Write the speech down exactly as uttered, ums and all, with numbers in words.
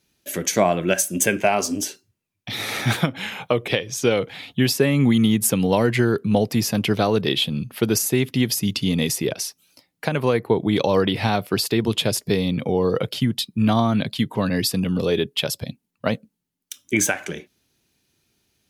for a trial of less than ten thousand. Okay, so you're saying we need some larger multi-center validation for the safety of C T and A C S, kind of like what we already have for stable chest pain or acute, non-acute coronary syndrome related chest pain, right? Exactly.